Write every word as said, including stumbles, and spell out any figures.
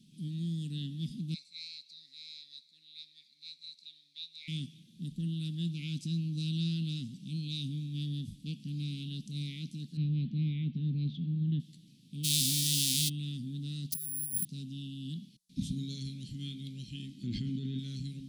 أمور محدثاتها وكل محدثة بدعة وكل بدعة ضلالة. اللهم وفقنا لطاعتك وطاعة رسولك، اللهم اجعلنا هداة مهتدين. بسم الله الرحمن الرحيم. الحمد لله رب